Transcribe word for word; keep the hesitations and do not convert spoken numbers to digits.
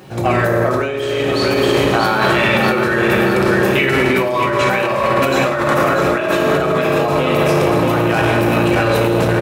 Our, our road shoes, uh, and over, over here we do all of our trail. Most of our, our reps are up and walking.